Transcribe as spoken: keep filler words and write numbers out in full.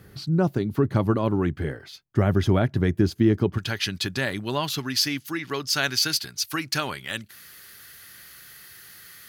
It's nothing for covered auto repairs. Drivers who activate this vehicle protection today will also receive free roadside assistance, free towing, and